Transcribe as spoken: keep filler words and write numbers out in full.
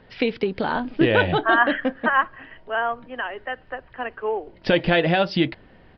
fifty plus. Yeah. uh, well, you know, that's that's kind of cool. So, Kate, how's your